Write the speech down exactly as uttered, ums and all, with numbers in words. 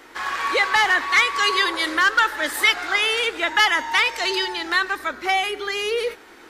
You better thank a union member for sick leave. You better thank a union member for paid leave.